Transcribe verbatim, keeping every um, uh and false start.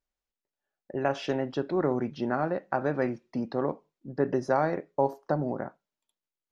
La sceneggiatura originale aveva il titolo "The Desire of Tamura".